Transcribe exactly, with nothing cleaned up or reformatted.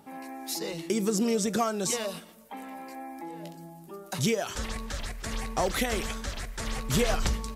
Eva's music on this. Yeah. Yeah. Okay. Yeah.